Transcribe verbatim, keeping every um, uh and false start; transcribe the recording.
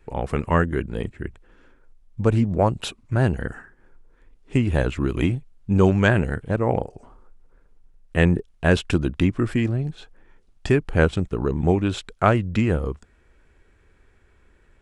often are good-natured. But he wants manner. He has really no manner at all. And as to the deeper feelings, Tip hasn't the remotest idea of